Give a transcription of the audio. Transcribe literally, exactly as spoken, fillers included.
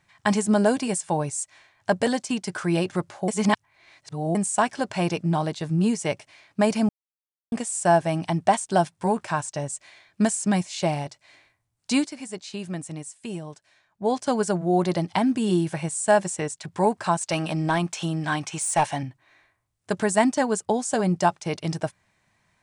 and his melodious voice, ability to create rapport, and encyclopedic knowledge of music made him one of the longest-serving and best-loved broadcasters Mister Smith shared. Due to his achievements in his field, Walter was awarded an M B E for his services to broadcasting in nineteen ninety-seven. The presenter was also inducted into the